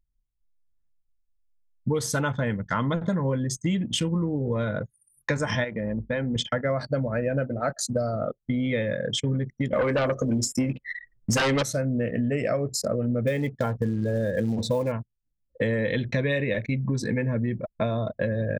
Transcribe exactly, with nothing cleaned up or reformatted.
بص انا فاهمك عامه. هو الستيل شغله آه، كذا حاجه يعني، فاهم؟ مش حاجه واحده معينه، بالعكس ده في آه، شغل كتير قوي له علاقه بالستيل. زي مثلا اللي اوتس او المباني بتاعت ال- المصانع. آه، الكباري اكيد جزء منها بيبقى